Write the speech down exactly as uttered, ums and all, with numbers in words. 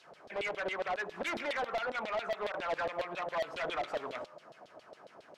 ये बता दें, ब्रीफली का बता दें, मैं मौलाना साहब के बारे में जाना चाहता हूँ, मौलाना साहब को आपसे आगे रख सकता हूँ।